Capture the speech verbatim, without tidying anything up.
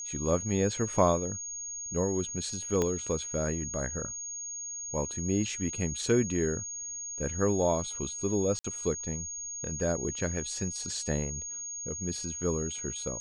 She loved me as her father, nor was Missus Villars less valued by her, while to me she became so dear that her loss was little less afflicting than that which I have since sustained of Missus Villars herself.